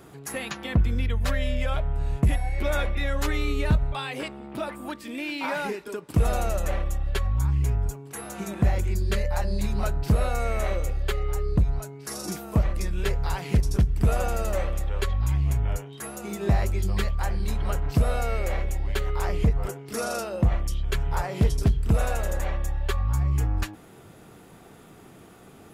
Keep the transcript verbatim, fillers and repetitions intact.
Tank empty, need a re-up. Hit the plug, then re-up. I hit the plug for what you need. I hit the plug. He lagging lit, I need my drug. We fucking lit, I hit the plug. He lagging lit, I need my drug. I hit the plug. I hit the plug.